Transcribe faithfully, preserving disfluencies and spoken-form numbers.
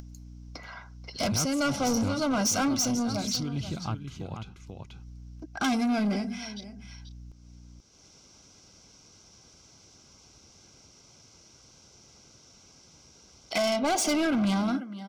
Hepsinden fazla uzamazsam seni uzarsın. Natürliche Antwort. Aynen öyle. Ee, ben seviyorum ya.